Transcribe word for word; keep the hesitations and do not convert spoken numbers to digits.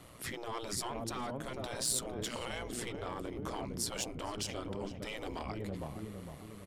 Finale Sonntag könnte es zum Dröm-Finale kommen zwischen Deutschland und Dänemark.